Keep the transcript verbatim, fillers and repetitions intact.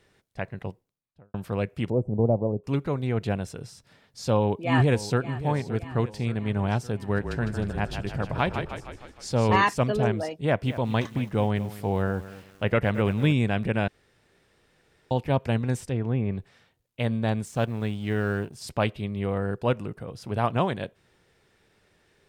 technical term for like people listening, but whatever, like gluconeogenesis. So yes. you hit a certain yes. point yes. with yes. protein amino acids where it turns into saturated carbohydrates. So Absolutely. sometimes, yeah, people yeah, might be going for like, okay, I'm going lean, I'm going to bulk up and I'm going to stay lean. And then suddenly you're spiking your blood glucose without knowing it.